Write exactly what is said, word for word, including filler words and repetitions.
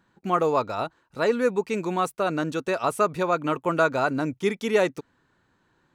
Book ಮಾಡೋವಾಗ railway booking ಗುಮಾಸ್ತ ನನ್ ಜೊತೆ ಅಸಭ್ಯವಾಗ್ ನಡ್ಕೊಂಡಾಗ ನಂಗ್ ಕಿರ್ಕಿರಿ ಆಯ್ತು.